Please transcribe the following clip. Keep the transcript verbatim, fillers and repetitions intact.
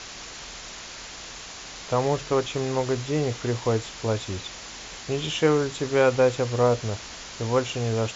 Потому что очень много денег приходится платить. Мне дешевле тебе отдать обратно и больше ни за что